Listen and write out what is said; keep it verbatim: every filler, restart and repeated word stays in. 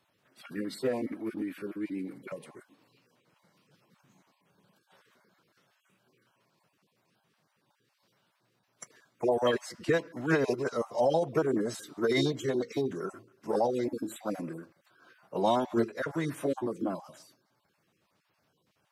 So if you would stand with me for the reading of God's word. Paul writes, "Get rid of all bitterness, rage, and anger, brawling and slander, along with every form of malice.